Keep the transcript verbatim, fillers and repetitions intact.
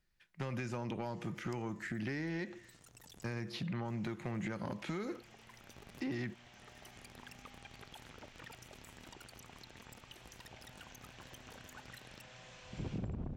dans des endroits un peu plus reculés, euh, qui demandent de conduire un peu. Et